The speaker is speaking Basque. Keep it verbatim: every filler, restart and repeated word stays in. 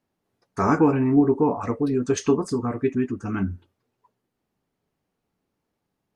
Tabakoaren inguruko argudio testu batzuk aurkitu ditut hemen.